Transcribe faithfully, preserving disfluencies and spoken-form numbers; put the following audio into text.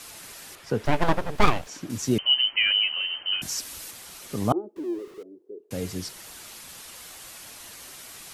So take a look at the dots and see if the last faces